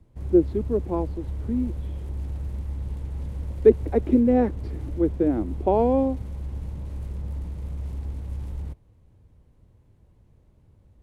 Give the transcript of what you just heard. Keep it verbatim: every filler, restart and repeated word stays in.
the super apostles preach. They, I connect with them. Paul